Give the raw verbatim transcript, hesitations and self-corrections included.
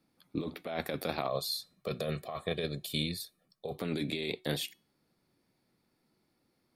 looked back at the house, but then pocketed the keys, opened the gate and